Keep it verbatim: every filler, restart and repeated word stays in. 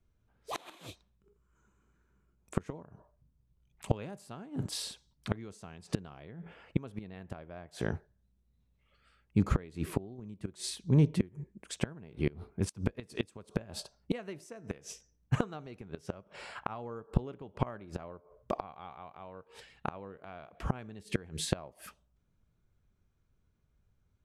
For sure. Well, they had science. Are you a science denier? You must be an anti-vaxxer. You crazy fool. We need to ex we need to exterminate you. It's, the, it's, it's what's best. Yeah, they've said this. I'm not making this up. Our political parties, our, our, our, our uh, prime minister himself